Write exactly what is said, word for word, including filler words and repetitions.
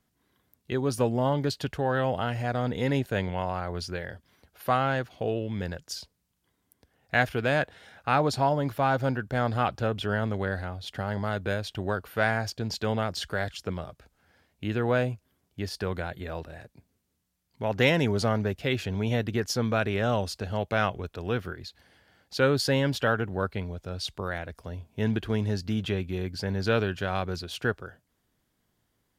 It was the longest tutorial I had on anything while I was there. Five whole minutes. After that, I was hauling five hundred pound hot tubs around the warehouse, trying my best to work fast and still not scratch them up. Either way, you still got yelled at. While Danny was on vacation, we had to get somebody else to help out with deliveries. So Sam started working with us sporadically, in between his D J gigs and his other job as a stripper.